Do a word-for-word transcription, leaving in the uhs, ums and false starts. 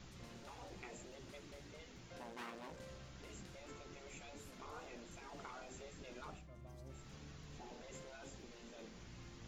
known as limited survival. These institutions buy and sell currencies in large amounts for business reasons.